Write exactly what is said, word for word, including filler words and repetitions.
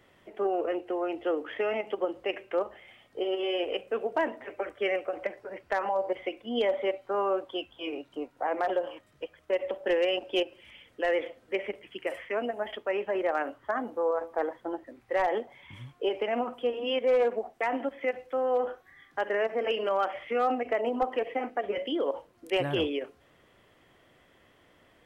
Tu, en tu introducción y en tu contexto, eh, es preocupante porque en el contexto que estamos de sequía, ¿cierto? Que, que, que además los expertos prevén que la desertificación de nuestro país va a ir avanzando hasta la zona central, eh, tenemos que ir eh, buscando, ¿cierto?, a través de la innovación, mecanismos que sean paliativos de claro. aquello.